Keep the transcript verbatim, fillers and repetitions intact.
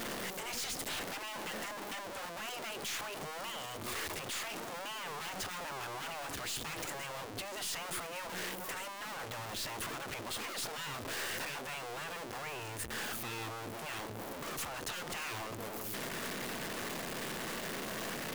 And it's just, I mean, and, and, and the way they treat me, they treat me and my time and my money with respect, and they will do the same for you, and I know they're doing the same for other people. So I just love how they live and breathe, um, you know, from the top down.